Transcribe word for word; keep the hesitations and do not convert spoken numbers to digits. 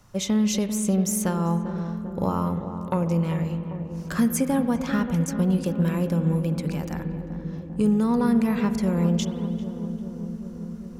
Relationship seems so, well, ordinary. Consider what happens when you get married or move in together. You no longer have to arrange